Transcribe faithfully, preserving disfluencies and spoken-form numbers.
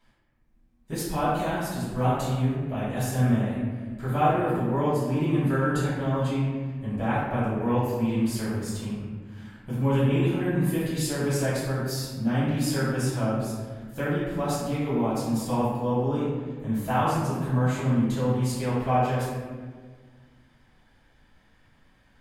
This podcast is brought to you by S M A, provider of the world's leading inverter technology and backed by the world's leading service team. With more than eight hundred fifty service experts, ninety service hubs, thirty plus gigawatts installed globally, and thousands of commercial and utility scale projects